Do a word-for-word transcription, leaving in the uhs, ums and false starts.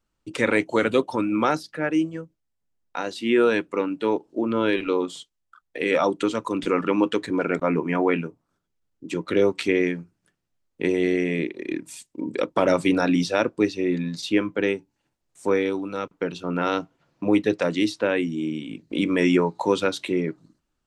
y que recuerdo con más cariño ha sido de pronto uno de los eh, autos a control remoto que me regaló mi abuelo. Yo creo que eh, para finalizar, pues él siempre fue una persona muy detallista y, y me dio cosas que